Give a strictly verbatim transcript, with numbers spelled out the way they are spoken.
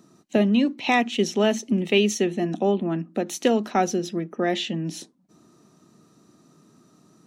The new patch is less invasive than the old one, but still causes regressions.